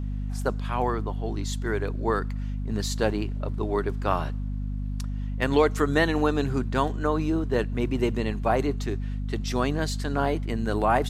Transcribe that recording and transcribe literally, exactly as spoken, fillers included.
It's the power of the Holy Spirit at work in the study of the Word of God. And Lord, for men and women who don't know you, that maybe they've been invited to, to join us tonight in the live